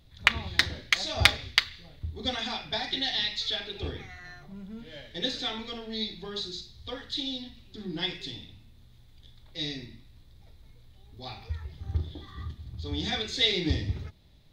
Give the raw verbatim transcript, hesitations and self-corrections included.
Come on, so, we're going to hop back into Acts chapter three. Mm-hmm. And this time we're going to read verses thirteen through nineteen. And, wow. So when you have it, say amen.